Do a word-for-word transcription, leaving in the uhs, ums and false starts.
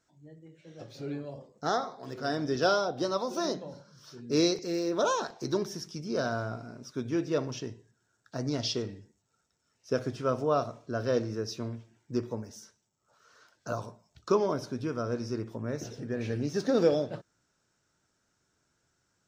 Il y a des choses à Absolument. Faire. Hein, on est quand même déjà bien avancé. Absolument. Absolument. Et, et voilà. Et donc, c'est ce qu'il dit à, ce que Dieu dit à Moshe. Ani Hashem. C'est-à-dire que tu vas voir la réalisation des promesses. Alors, comment est-ce que Dieu va réaliser les promesses ? Eh bien, les amis, c'est ce que nous verrons.